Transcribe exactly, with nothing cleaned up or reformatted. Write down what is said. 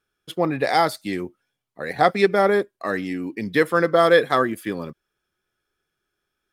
just wanted to ask you, are you happy about it? Are you indifferent about it? How are you feeling about it?